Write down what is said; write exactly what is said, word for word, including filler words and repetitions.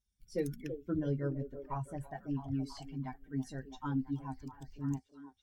So you're familiar with the process that we've used to conduct research on behalf of procurement.